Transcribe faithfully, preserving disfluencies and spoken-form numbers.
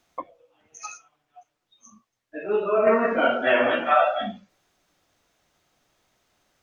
Itu dua menit kan?